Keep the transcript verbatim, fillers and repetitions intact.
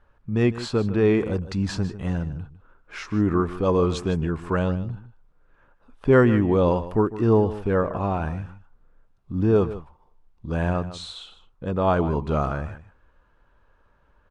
Make someday a decent end, shrewder fellows than your friend. Fare you well, for ill fare I. Live, lads, and I will die.